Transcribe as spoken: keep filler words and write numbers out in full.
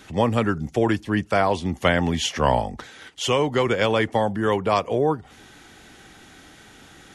one hundred forty-three thousand families strong. So go to L A Farm Bureau dot org.